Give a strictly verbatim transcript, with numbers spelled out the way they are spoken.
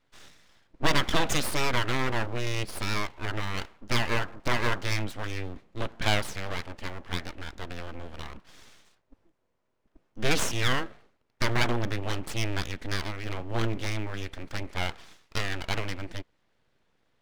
whether coaches say it or not, or we say it or not, there are, there are games where you look past and you're like, okay, we're probably not going to be able to move it on. This year, there might only be one team that you can, or, you know, one game where you can think that, and I don't even think